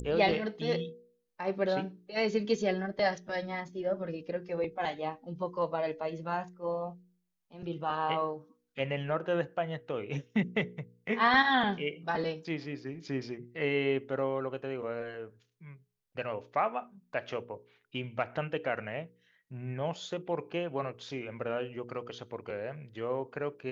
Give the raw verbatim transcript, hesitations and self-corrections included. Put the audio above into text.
Eh, Y al Oye, norte, y ay, sí, perdón, te iba a decir que si al norte de España has ido, porque creo que voy para allá, un poco para el País Vasco, en eh, Bilbao. en el norte de España estoy. Ah, Eh, vale. sí, sí, sí, sí, sí. Eh, pero lo que te digo, eh, mm, de nuevo, fava, cachopo y bastante carne, ¿eh? No sé por qué, bueno, sí, en verdad yo creo que sé por qué, ¿eh? Yo creo que